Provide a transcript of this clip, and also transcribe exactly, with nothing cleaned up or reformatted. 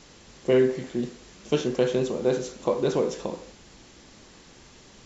very quickly first impressions what that's called that's what it's called